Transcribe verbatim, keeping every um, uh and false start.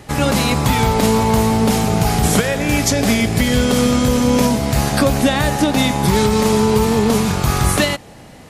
Di più, felice di più, contento di più.